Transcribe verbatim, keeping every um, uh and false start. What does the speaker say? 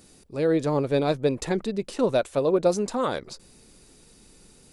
Larry Donovan, I've been tempted to kill that fellow a dozen times.